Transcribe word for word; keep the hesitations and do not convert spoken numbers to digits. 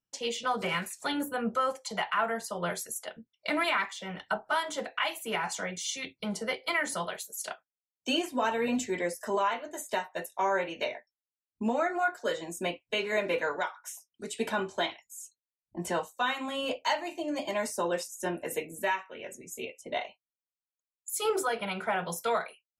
gravitational dance flings them both to the outer solar system. In reaction, a bunch of icy asteroids shoot into the inner solar system. These watery intruders collide with the stuff that's already there. More and more collisions make bigger and bigger rocks, which become planets, until finally everything in the inner solar system is exactly as we see it today. Seems like an incredible story,